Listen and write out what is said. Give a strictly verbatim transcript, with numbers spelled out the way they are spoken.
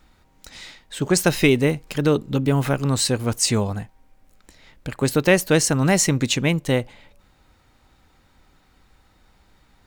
Su questa fede credo dobbiamo fare un'osservazione. Per questo testo essa non è semplicemente